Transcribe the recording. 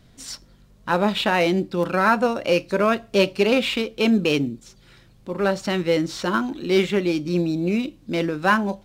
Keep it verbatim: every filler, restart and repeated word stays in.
Abaixa entourado et, et crèche en vent. Pour la Saint-Vincent, les gelées diminuent, mais le vent